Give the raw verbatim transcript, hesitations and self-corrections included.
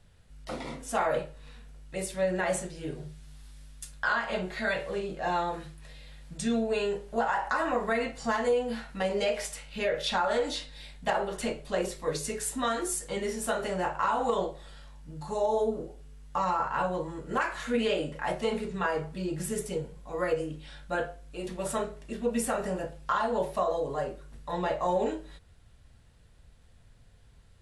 Sorry, it's really nice of you. I am currently um, doing, well, I, I'm already planning my next hair challenge that will take place for six months, and this is something that I will go uh, I will not create. I think it might be existing already, but it will some it will be something that I will follow like on my own.